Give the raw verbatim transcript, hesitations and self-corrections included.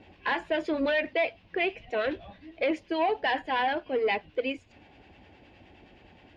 Hasta su muerte, Crichton estuvo casado con la actriz.